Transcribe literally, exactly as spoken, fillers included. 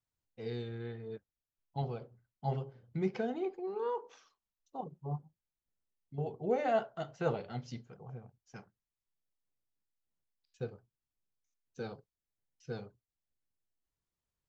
Et en vrai, en vrai. Mécanique, non, pff, ça va. Bon, ouais, un- un- c'est vrai, un petit peu. Ouais, ouais, c'est vrai, c'est vrai, c'est vrai, c'est vrai.